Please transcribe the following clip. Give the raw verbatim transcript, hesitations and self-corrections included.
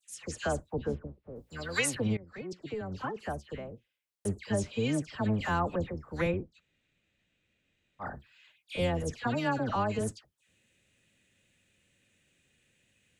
Successful Business Coach. Now, the reason he agreed to be on podcast today is because he's coming out with a great and it's coming out in August.